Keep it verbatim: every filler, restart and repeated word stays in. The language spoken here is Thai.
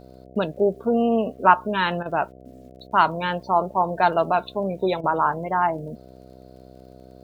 เหมือนกูเพิ่งรับงานมาแบบสามงานซ้อนพร้อมกันแล้วแบบช่วงนี้กูยังบาลานซ์ไม่ได้